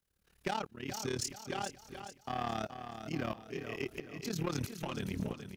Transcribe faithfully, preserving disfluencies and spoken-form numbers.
got racist, got, uh, you know, it, it, it just wasn't fun anymore.